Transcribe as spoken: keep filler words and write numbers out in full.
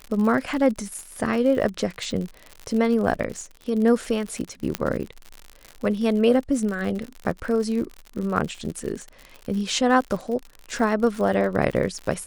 But Mark had a decided objection to many letters. He had no fancy to be worried. When he had made up his mind by prosy remonstrances, and he shut out the whole tribe of letter writers by